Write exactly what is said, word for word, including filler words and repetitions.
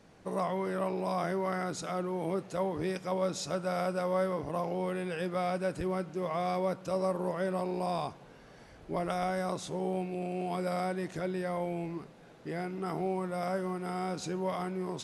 يضرعوا إلى الله ويسألوه التوفيق والسداد ويفرغوا للعبادة والدعاء والتضرع إلى الله، ولا يصوموا ذلك اليوم لأنه لا يناسب أن يصوموا